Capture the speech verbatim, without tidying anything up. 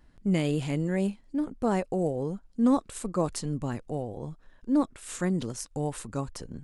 Nay, Henry, not by all, not forgotten by all, not friendless or forgotten,